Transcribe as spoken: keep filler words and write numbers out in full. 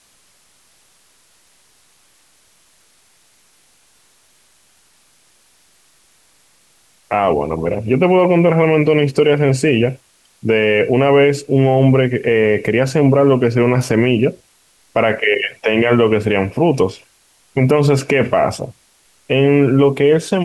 Ah, bueno, mira, yo te puedo contar realmente una historia sencilla de una vez un hombre que eh, quería sembrar lo que sería una semilla para que tengan lo que serían frutos. Entonces, ¿qué pasa? En lo que él